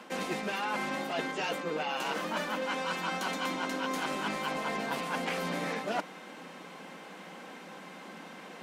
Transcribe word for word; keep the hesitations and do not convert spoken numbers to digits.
कितना पचास हुआ।